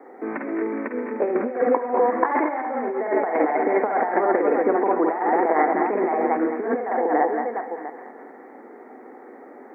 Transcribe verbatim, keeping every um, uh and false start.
El ICEPOCO ha creado medidas para el acceso a cargos de elección popular que garanticen la inclusión de la población.